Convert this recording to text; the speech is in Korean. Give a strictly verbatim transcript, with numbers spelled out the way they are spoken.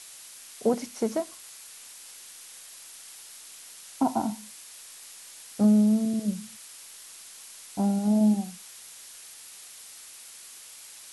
오지 치즈? 어, 어. 음, 어.